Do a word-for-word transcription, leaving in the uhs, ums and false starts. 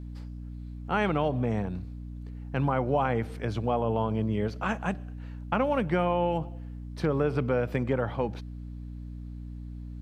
I am an old man, and my wife is well along in years. I, I, I don't want to go to Elizabeth and get her hopes